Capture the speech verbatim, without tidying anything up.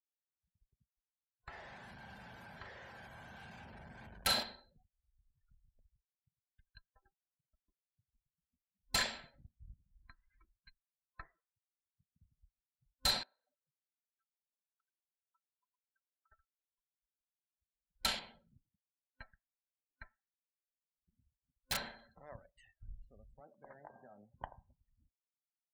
All right, so the front bearing's done.